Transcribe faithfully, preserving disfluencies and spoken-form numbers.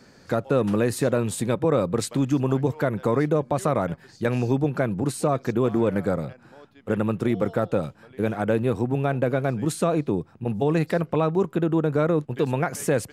Kata Malaysia dan Singapura bersetuju menubuhkan koridor pasaran yang menghubungkan bursa kedua-dua negara. Perdana Menteri berkata, dengan adanya hubungan dagangan bursa itu membolehkan pelabur kedua-dua negara untuk mengakses